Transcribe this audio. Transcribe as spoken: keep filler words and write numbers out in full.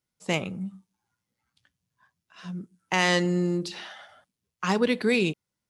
thing. Um, and I would agree.